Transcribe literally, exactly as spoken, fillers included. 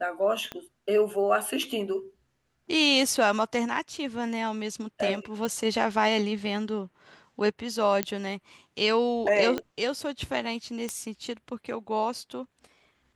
pedagógicos, eu vou assistindo. Isso, é uma alternativa, né? Ao mesmo tempo, você já vai ali vendo o episódio, né? Eu, eu, É, eu sou diferente nesse sentido porque eu gosto